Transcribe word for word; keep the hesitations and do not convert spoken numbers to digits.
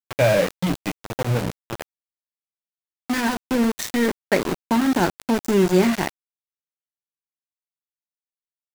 在疫情方面的。那就是北方的靠近沿海